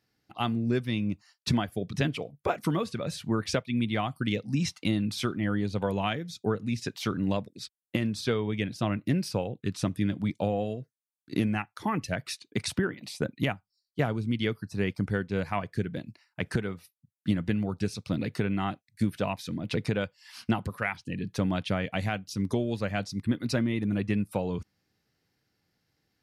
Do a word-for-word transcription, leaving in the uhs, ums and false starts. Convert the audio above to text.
I'm living to my full potential. But for most of us, we're accepting mediocrity, at least in certain areas of our lives, or at least at certain levels. And so again, it's not an insult. It's something that we all, in that context, experience that, yeah, yeah, I was mediocre today compared to how I could have been. I could have, you know, been more disciplined. I could have not goofed off so much. I could have not procrastinated so much. I, I had some goals. I had some commitments I made, and then I didn't follow.